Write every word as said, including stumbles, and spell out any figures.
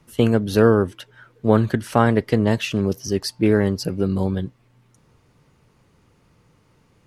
Everything observed, one could find a connection with his experience of the moment.